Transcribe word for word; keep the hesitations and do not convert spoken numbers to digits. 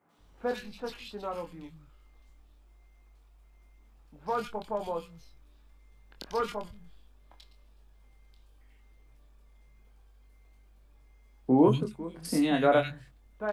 Fergie, co ci ty narobił? Dzwoń po pomoc. Dzwoń po... Curto, curto. Sim, agora...